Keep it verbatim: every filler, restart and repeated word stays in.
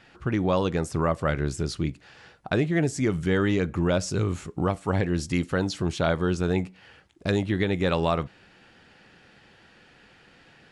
pretty well against the Rough Riders this week. I think you're going to see a very aggressive Rough Riders defense from Shivers. I think I think you're going to get a lot of